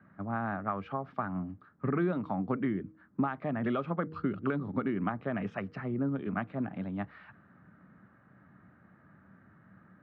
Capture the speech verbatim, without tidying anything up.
ว่าเราชอบฟังเรื่องของคนอื่นมากแค่ไหนหรือเราชอบไปเผือกเรื่องของคนอื่นมากแค่ไหนใส่ใจเรื่องคนอื่นมากแค่ไหนอะไรเงี้ย